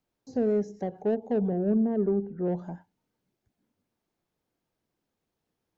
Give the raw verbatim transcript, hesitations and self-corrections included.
se destacó como una luz roja.